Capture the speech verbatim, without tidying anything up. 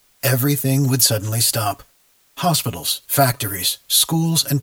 everything would suddenly stop. Hospitals, factories, schools, and